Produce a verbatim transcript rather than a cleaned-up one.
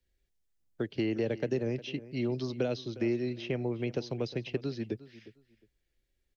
Porque ele era cadeirante e um dos braços dele ele tinha movimentação bastante reduzida.